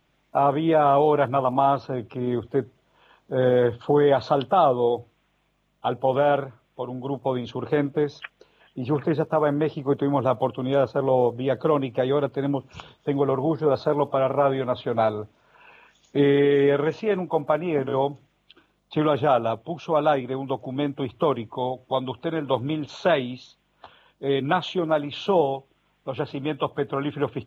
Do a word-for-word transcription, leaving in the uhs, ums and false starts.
Había horas nada más eh, que usted eh, fue asaltado al poder por un grupo de insurgentes y yo usted ya estaba en México y tuvimos la oportunidad de hacerlo vía crónica y ahora tenemos tengo el orgullo de hacerlo para Radio Nacional. Eh, recién un compañero, Chelo Ayala, puso al aire un documento histórico cuando usted en el dos mil seis eh, nacionalizó los yacimientos petrolíferos fiscales